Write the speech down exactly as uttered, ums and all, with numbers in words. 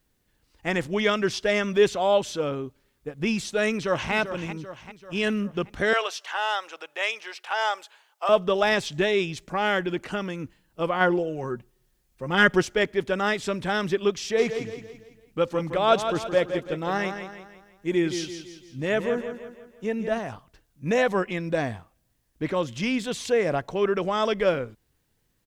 And if we understand this also, that these things are happening in the perilous times or the dangerous times of the last days prior to the coming of our Lord. From our perspective tonight, sometimes it looks shaky. But from God's perspective tonight, it is never in doubt. Never in doubt. Because Jesus said, I quoted a while ago,